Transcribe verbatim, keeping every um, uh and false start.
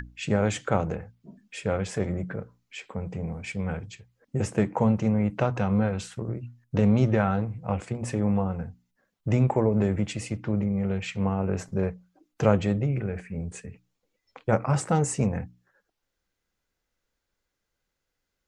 și iarăși cade și iarăși se ridică și continuă și merge. Este continuitatea mersului de mii de ani al ființei umane, dincolo de vicisitudinile și mai ales de tragediile ființei. Iar asta în sine